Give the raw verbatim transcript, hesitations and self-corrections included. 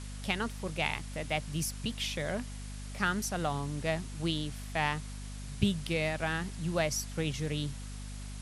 cannot forget that this picture comes along with uh, bigger uh, U S Treasury